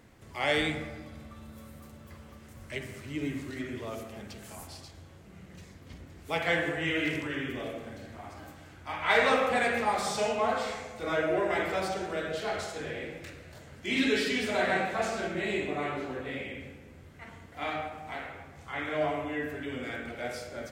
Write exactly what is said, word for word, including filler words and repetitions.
I, I really, really love Pentecost. Like I really, really love Pentecost. I, I love Pentecost so much that I wore my custom red Chucks today. These are the shoes that I had custom made when I was ordained. Uh, I, I know I'm weird for doing that, but that's that's